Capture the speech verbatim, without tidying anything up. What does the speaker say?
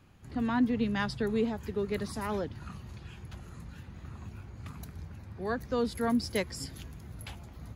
Come on, Judy Master, we have to go get a salad. Work those drumsticks.